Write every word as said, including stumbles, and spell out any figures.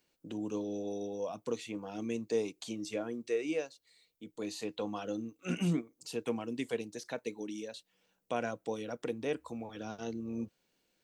duró aproximadamente de quince a veinte días y pues se tomaron, se tomaron diferentes categorías para poder aprender, como eran